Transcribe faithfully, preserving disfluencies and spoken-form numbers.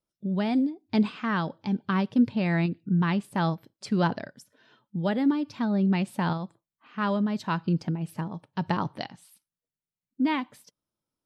When and how am I comparing myself to others? What am I telling myself? How am I talking to myself about this? Next,